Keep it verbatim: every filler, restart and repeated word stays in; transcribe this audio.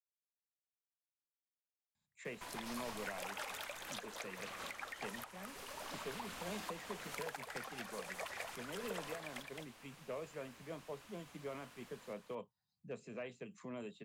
шесть много раз, četiri godine. Ja ne vjerujem da Dijana Grlić došla, niti bi on postavljala, niti bi ona prihvatila to da se zaista računa da će